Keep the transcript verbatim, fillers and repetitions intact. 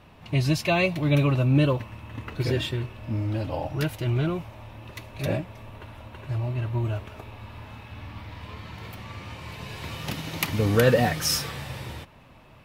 is this guy. We're gonna go to the middle position. Okay. Middle. Lift and middle. Okay. okay. And we'll get a boot up. The red X.